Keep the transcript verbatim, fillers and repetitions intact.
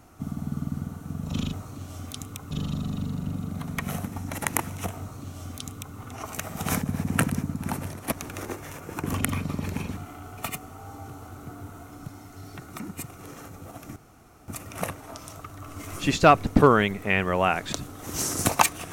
She stopped purring and relaxed.